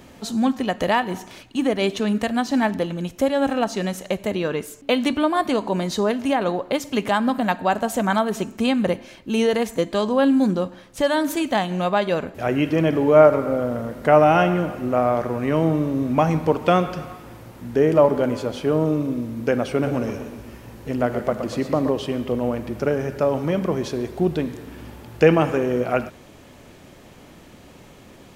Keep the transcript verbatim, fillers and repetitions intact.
multilaterales y Derecho Internacional del Ministerio de Relaciones Exteriores. El diplomático comenzó el diálogo explicando que en la cuarta semana de septiembre líderes de todo el mundo se dan cita en Nueva York. Allí tiene lugar uh, cada año la reunión más importante de la Organización de Naciones Unidas, en la que participan los ciento noventa y tres Estados miembros y se discuten temas de alta